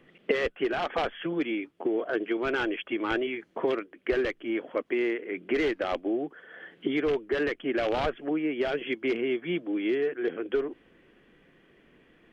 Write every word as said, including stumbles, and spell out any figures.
ائتلاف سوری کو انجمنان اجتماعی کرد گلکی خوبه گریدا بو ایرو گلکی لواز بوی یانجی بهیوی بوی لهندر